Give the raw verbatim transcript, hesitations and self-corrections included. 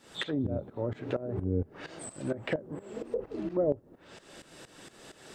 clean that twice a day. Yeah. And they kept, well,